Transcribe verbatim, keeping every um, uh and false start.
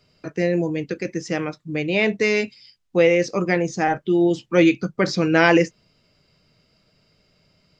en el momento que te sea más conveniente, puedes organizar tus proyectos personales